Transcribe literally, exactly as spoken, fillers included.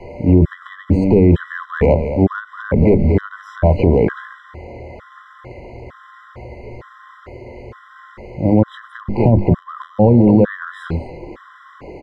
You stay up and get saturated. And when you're comfortable, all your legs